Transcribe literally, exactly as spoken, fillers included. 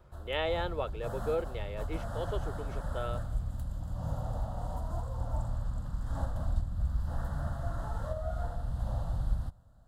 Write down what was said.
न्यायान वागल्या बगर न्यायाधीश कसो सुटूंक शकता?